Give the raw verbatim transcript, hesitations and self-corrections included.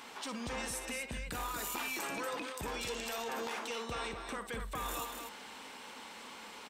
You missed it, God, he's real. Who you know, make your life perfect, follow.